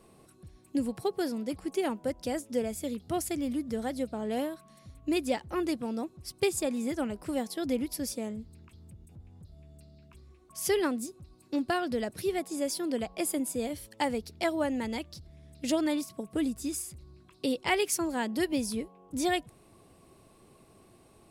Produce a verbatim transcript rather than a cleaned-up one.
Nous vous proposons d'écouter un podcast de la série Penser les luttes de Radio Parleur, média indépendant spécialisé dans la couverture des luttes sociales. Ce lundi, on parle de la privatisation de la S N C F avec Erwan Manak, journaliste pour Politis, et Alexandra Debézieux, directrice.